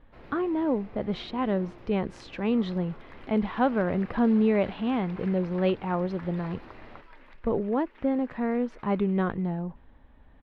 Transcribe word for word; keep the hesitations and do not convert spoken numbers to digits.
I know that the shadows dance strangely and hover and come near at hand in those late hours of the night. But what then occurs I do not know.